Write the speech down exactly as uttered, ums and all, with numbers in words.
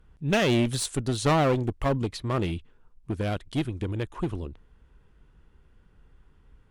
Knaves for desiring the public's money without giving them an equivalent.